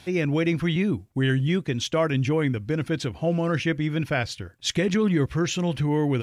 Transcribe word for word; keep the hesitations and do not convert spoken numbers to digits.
and waiting for you, where you can start enjoying the benefits of homeownership even faster. Schedule your personal tour with